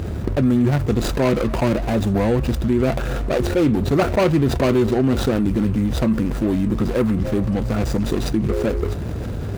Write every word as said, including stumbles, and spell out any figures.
I mean, you have to discard a card as well just to do that. But it's Fabled, so that card you discarded is almost certainly going to do something for you, because every Fabled monster has some sort of stupid effect.